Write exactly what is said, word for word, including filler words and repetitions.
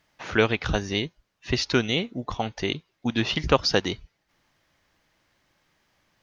Fleurs écrasées, festonnées ou crantées ou de fils torsadés.